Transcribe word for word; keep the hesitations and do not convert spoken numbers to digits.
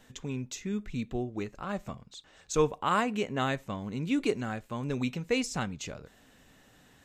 between two people with iPhones. So if I get an iPhone and you get an iPhone, then we can FaceTime each other.